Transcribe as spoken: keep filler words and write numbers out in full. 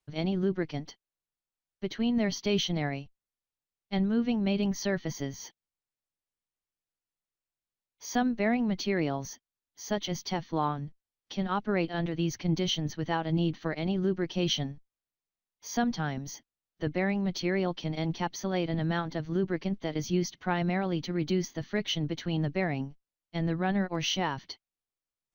of any lubricant between their stationary and moving mating surfaces. Some bearing materials, such as Teflon, can operate under these conditions without a need for any lubrication. Sometimes, the bearing material can encapsulate an amount of lubricant that is used primarily to reduce the friction between the bearing and the runner or shaft.